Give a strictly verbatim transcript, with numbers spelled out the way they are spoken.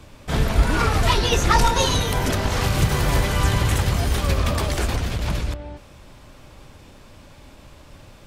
¡Feliz Halloween!